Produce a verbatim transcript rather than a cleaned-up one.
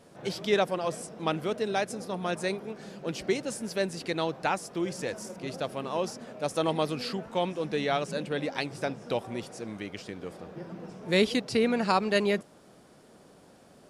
Ich gehe davon aus, man wird den Leitzins noch mal senken und spätestens, wenn sich genau das durchsetzt, gehe ich davon aus, dass da noch mal so ein Schub kommt und der Jahresendrallye eigentlich dann doch nichts im Wege stehen dürfte. Welche Themen haben denn jetzt